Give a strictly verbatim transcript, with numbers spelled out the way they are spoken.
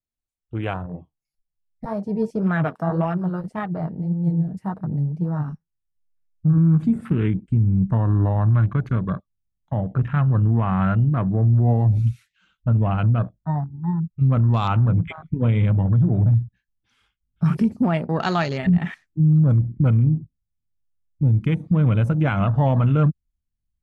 ตัวอย่างใช่ที่พี่ชิมมาแบบตอนร้อนมันรสชาติแบบนึงเย็นรสชาติแบบหนึ่งที่ว่าอืมที่เคยกินตอนร้อนมันก็จะแบบออกไปทางหวานหวานแบบวอมวอมหวานหวานๆแบบอ๋อหวานหวานเหมือนเก๊กฮวยอะบอกไม่ถูกเลยอ๋อพี่ห่วยโอ้อร่อยเลยอันเนะอืมเหมือนเหมือนเหมือนเก๊กฮวยเหมือนอะไรสักอย่างแล้วพอมันเริ่ม